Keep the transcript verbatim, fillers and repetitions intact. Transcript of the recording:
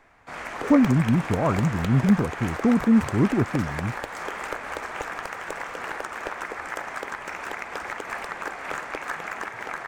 欢迎与九二零影音工作室沟通合作事宜。